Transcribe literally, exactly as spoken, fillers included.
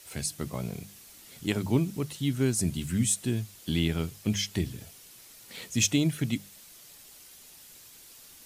fest begonnen. Ihre Grundmotive sind die Wüste, Leere und Stille. Sie stehen für die